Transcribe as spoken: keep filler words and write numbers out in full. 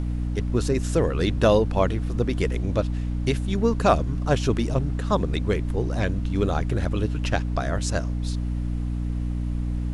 It was a thoroughly dull party from the beginning, but if you will come, I shall be uncommonly grateful, and you and I can have a little chat by ourselves."